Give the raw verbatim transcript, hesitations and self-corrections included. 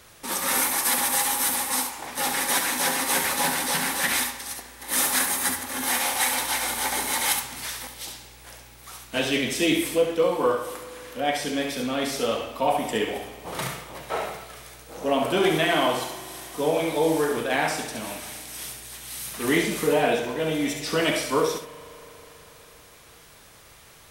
As you can see, flipped over, it actually makes a nice uh, coffee table. What I'm doing now is going over it with acetone. The reason for that is we're going to use Trinix Versa.